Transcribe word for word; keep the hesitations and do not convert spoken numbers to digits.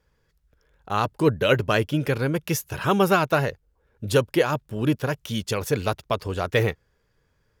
آپ کو dirt biking کرنے میں کس طرح مزہ آتا ہے جب کہ آپ پوری طرح کیچڑ سے لت پت ہو جاتے ہیں؟